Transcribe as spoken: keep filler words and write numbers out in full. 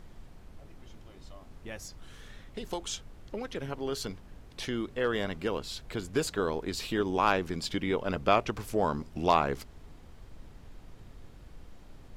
I think we should play a song. Yes. Hey, folks, I want you to have a listen to Ariana Gillis, because this girl is here live in studio and about to perform live.